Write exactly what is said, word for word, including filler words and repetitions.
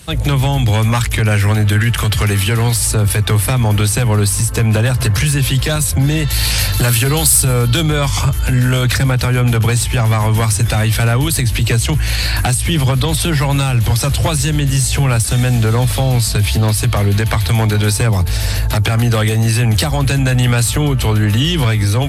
cinq novembre marque la journée de lutte contre les violences faites aux femmes. En Deux-Sèvres, le système d'alerte est plus efficace, mais la violence demeure. Le crématorium de Bressuire va revoir ses tarifs à la hausse. Explication à suivre dans ce journal. Pour sa troisième édition, la semaine de l'enfance, financée par le département des Deux-Sèvres, a permis d'organiser une quarantaine d'animations autour du livre. Exemple